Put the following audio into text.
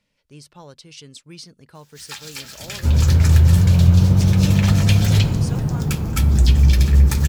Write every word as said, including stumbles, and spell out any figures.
These politicians recently called for civilians all around the country. So far,